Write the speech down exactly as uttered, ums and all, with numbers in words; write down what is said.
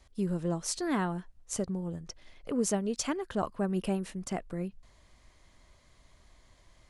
"You have lost an hour," said Morland. "It was only ten o'clock when we came from Tetbury."